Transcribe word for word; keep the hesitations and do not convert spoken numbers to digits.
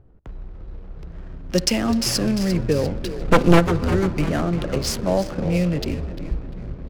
The town soon rebuilt, but never grew beyond a small community.